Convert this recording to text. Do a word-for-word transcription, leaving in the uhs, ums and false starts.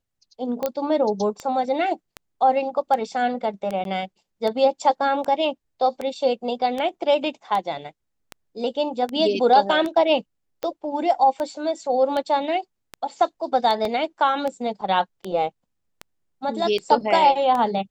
इनको तुम्हें रोबोट समझना है और इनको परेशान करते रहना है। जब ये अच्छा काम करें तो अप्रिशिएट नहीं करना है, क्रेडिट खा जाना है। लेकिन जब ये ये बुरा तो है। काम करें तो पूरे ऑफिस में शोर मचाना है और सबको बता देना है काम इसने खराब किया है। मतलब ये तो सबका है। है ये हाल है।